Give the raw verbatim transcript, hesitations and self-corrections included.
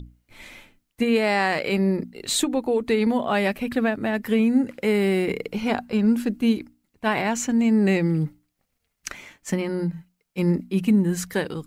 Det er en super god demo, og jeg kan ikke lade være med at grine øh, herinde, fordi der er sådan en, øh, sådan en, en ikke nedskrevet